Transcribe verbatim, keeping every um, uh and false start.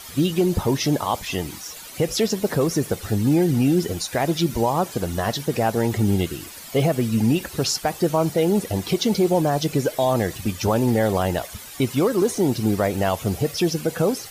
Vegan Potion Options. Hipsters of the Coast is the premier news and strategy blog for the Magic the Gathering community. They have a unique perspective on things, and Kitchen Table Magic is honored to be joining their lineup. If you're listening to me right now from Hipsters of the Coast,